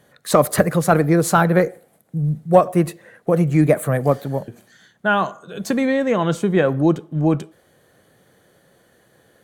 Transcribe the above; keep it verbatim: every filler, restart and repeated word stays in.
sort of technical side of it, the other side of it. What did what did you get from it? What what? Now, to be really honest with you, would would